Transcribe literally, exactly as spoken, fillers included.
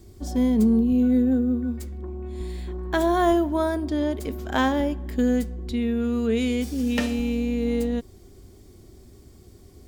In you, I wondered if I could do it here.